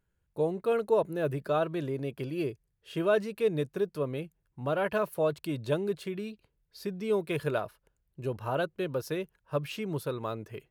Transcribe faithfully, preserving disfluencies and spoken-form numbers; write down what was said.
कोंकण को अपने अधिकार में लेने के लिए शिवाजी के नेतृत्व में मराठा फ़ौज की जंग छिड़ी सिद्दियों के खिलाफ़, जो भारत में बसे हबशी मुसलमान थे।